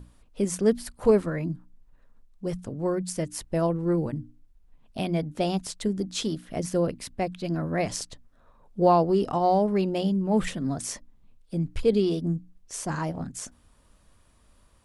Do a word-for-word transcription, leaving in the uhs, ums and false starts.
his lips quivering with the words that spelled ruin, and advanced to the chief as though expecting arrest, while we all remained motionless in pitying silence.